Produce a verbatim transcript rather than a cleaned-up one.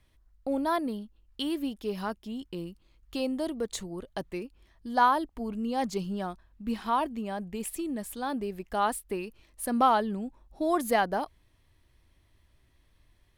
ਉਨ੍ਹਾਂ ਨੇ ਇਹ ਵੀ ਕਿਹਾ ਕਿ ਇਹ ਕੇਂਦਰ ਬਛੌਰ ਅਤੇ ਲਾਲ ਪੂਰਨੀਆ ਜਿਹੀਆਂ ਬਿਹਾਰ ਦੀਆਂ ਦੇਸੀ ਨਸਲਾਂ ਦੇ ਵਿਕਾਸ ਤੇ ਸੰਭਾਲ ਨੂੰ ਹੋਰ ਜ਼ਿਆਦਾ